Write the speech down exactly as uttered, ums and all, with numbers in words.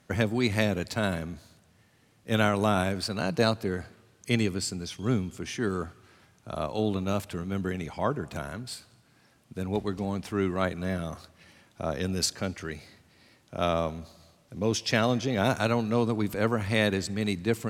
Or have we had a time in our lives, and I doubt there are any of us in this room for sure uh, old enough to remember any harder times than what we're going through right now uh, in this country. Um, the most challenging, I, I don't know that we've ever had as many different